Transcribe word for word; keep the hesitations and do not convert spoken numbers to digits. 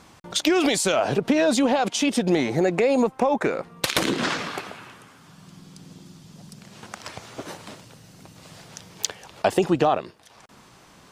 Excuse me, sir. It appears you have cheated me in a game of poker. I think we got him.